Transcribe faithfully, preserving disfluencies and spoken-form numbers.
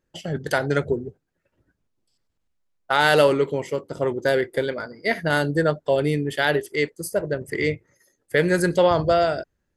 اشرح البيت عندنا كله. تعال اقول لكم مشروع التخرج بتاعي بيتكلم عن ايه. احنا عندنا القوانين مش عارف ايه بتستخدم في ايه، فاهم؟ لازم طبعا بقى